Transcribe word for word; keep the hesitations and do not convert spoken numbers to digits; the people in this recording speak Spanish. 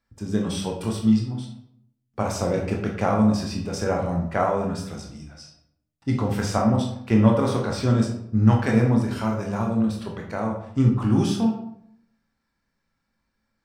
desde nosotros mismos, para saber qué pecado necesita ser arrancado de nuestras vidas. Y confesamos que en otras ocasiones no queremos dejar de lado nuestro pecado, incluso